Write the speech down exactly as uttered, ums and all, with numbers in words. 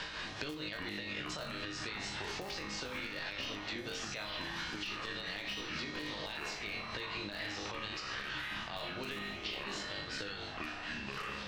building everything inside of his base. We're forcing Sogi to actually do the scouting, which he didn't actually do in the last game, thinking that his opponent uh, wouldn't chase him. So